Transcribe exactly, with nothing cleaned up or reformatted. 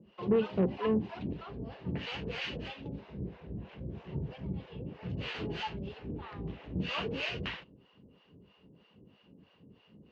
Liên tục luôn.